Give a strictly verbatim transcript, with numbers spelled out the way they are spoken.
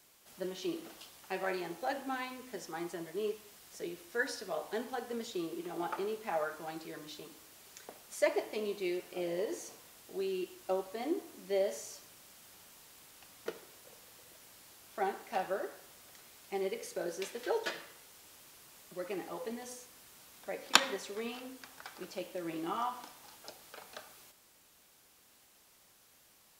the machine. I've already unplugged mine because mine's underneath. So you first of all unplug the machine. You don't want any power going to your machine. Second thing you do is we open this front cover and it exposes the filter. We're going to open this right here, this ring. We take the ring off.